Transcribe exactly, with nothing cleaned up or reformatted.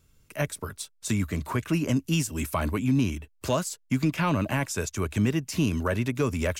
experts so you can quickly and easily find what you need. Plus, you can count on access to a committed team ready to go the extra